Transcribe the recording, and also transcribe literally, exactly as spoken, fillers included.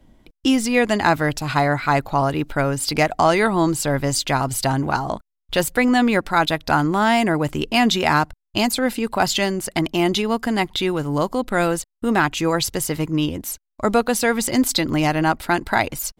Easier than ever to hire high-quality pros to get all your home service jobs done well. Just bring them your project online or with the Angie app, answer a few questions, and Angie will connect you with local pros who match your specific needs. Or book a service instantly at an upfront price.